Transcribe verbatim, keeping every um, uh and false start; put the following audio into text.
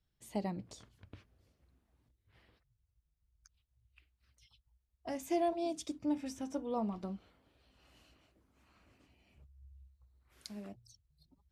Seramik. E, seramiğe hiç gitme fırsatı bulamadım. Evet.